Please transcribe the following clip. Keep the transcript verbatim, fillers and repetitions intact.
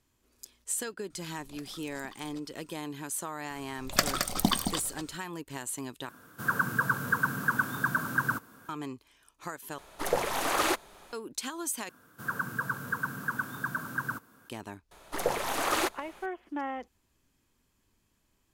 So good to have you here, and again, how sorry I am for this untimely passing of Doctor Common heartfelt. So tell us how together. I first met